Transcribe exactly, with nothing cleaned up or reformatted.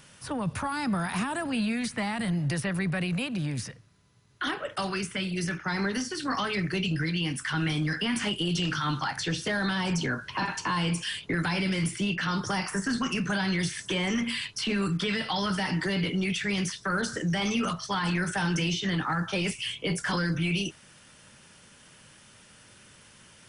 So a primer, how do we use that, and does everybody need to use it? I would always say use a primer. This is where all your good ingredients come in. Your anti-aging complex, your ceramides, your peptides, your vitamin C complex. This is what you put on your skin to give it all of that good nutrients first. Then you apply your foundation. In our case, it's Color Beauty.